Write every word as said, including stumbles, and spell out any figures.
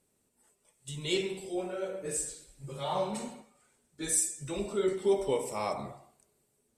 Die Nebenkrone ist braun bis dunkel purpurfarben.